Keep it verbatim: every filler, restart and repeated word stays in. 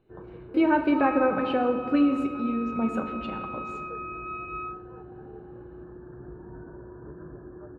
If you have feedback about my show, please use my social channels.